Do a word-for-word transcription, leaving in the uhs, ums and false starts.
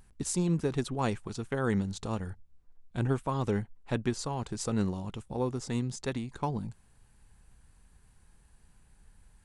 It seemed that his wife was a ferryman's daughter, and her father had besought his son-in-law to follow the same steady calling.